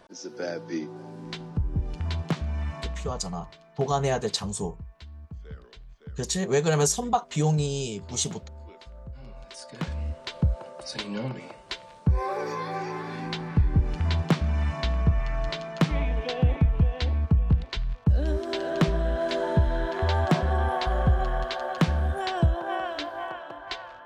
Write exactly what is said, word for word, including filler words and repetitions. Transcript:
It's a bad beat. 필요하잖아. 보관해야 될 장소. 그렇지? 왜 그러면 선박 비용이 무시 못. That's good. So you know me.